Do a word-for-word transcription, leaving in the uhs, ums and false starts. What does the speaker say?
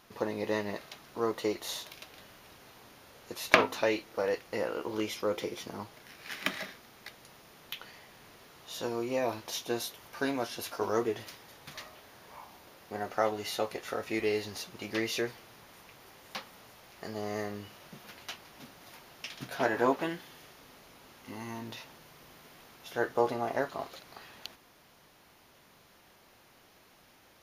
putting it in, it rotates. It's still tight, but it, it at least rotates now. So yeah, it's just pretty much just corroded. I'm going to probably soak it for a few days in some degreaser. And then cut it open and start building my air pump.